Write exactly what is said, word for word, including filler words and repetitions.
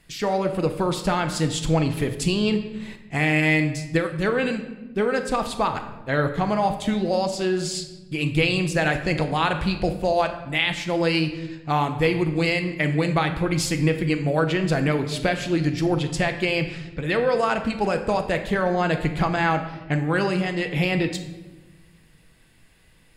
Charlotte for the first time since twenty fifteen, and they're they're in a, they're in a tough spot. They're coming off two losses in games that I think a lot of people thought nationally um, they would win and win by pretty significant margins. I know especially the Georgia Tech game, but there were a lot of people that thought that Carolina could come out and really hand it hand it